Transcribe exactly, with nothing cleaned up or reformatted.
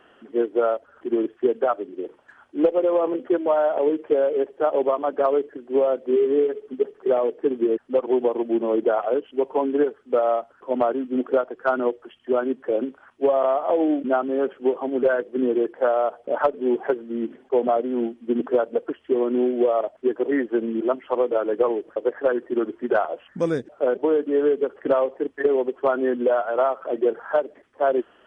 geza University Davide. Labada من كما أويك استا أوباما قاوي كدوا ديري باستقرار تربية للروبا ربونا ويداعش وكونغرس بكوماري ديمقراطة كانوا قشتواني كان وأو ناميش بو همولاك بنيريكا حدو حزبي كوماري وديمقراط لقشتوانو ويقريزن لمشرد على قلب ذكرى يتيرو لفي داعش بويا ديري باستقرار تربية وبتواني العراق أجل حرك تاريخ